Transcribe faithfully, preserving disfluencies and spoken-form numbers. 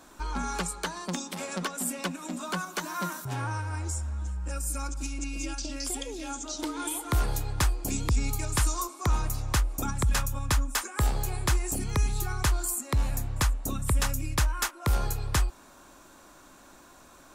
Porque você não volta atrás. Eu só queria desejar boa sorte. Fingi que eu sou forte, mas meu ponto fraco é desejar você. Você me dá